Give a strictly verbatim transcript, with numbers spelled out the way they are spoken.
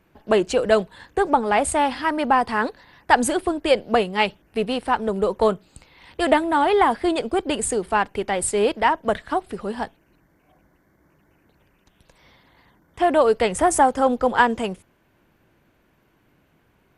bảy triệu đồng, tước bằng lái xe hai mươi ba tháng, tạm giữ phương tiện bảy ngày vì vi phạm nồng độ cồn. Điều đáng nói là khi nhận quyết định xử phạt thì tài xế đã bật khóc vì hối hận. Theo đội Cảnh sát Giao thông Công an thành phố